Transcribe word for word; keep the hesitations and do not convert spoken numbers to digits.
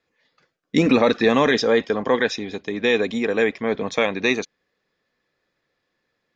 Ingleharti ja Norrise väitel on progressiivsete ideede kiire levik möödunud sajandi teises